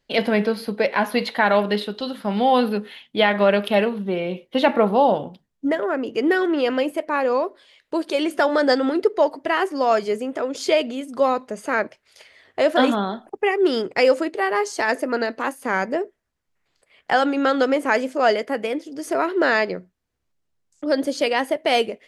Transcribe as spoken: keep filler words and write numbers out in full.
Eu também tô super. A Sweet Carol deixou tudo famoso e agora eu quero ver. Você já provou? Não, amiga, não, minha mãe separou porque eles estão mandando muito pouco para as lojas, então chega e esgota, sabe? Aí eu falei, Aham. separa pra mim. Aí eu fui pra Araxá semana passada, ela me mandou mensagem e falou: Olha, tá dentro do seu armário. Quando você chegar, você pega.